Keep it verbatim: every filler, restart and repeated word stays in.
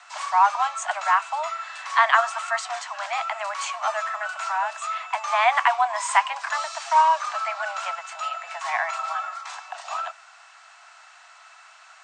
frog once at a raffle, and I was the first one to win it, and there were two other Kermit the Frogs, and then I won the second Kermit the Frog, but they wouldn't give it to me because I already won one of